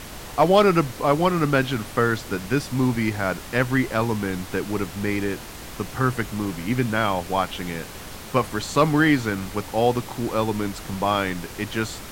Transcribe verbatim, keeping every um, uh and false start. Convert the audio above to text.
I wanted to I wanted to mention first that this movie had every element that would have made it the perfect movie, even now watching it. But for some reason, with all the cool elements combined, it just